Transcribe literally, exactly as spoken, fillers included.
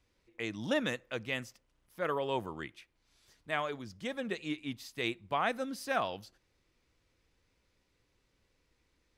a limit against federal overreach. Now, it was given to e- each state by themselves